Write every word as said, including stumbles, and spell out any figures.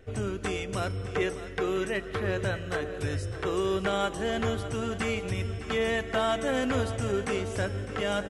സ്തുതി മർത്യർക്കു രക്ഷ തന്ന ക്രിസ്തുനാഥനു സ്തുതി, നിത്യതാതനു സ്തുതി, സത്യാ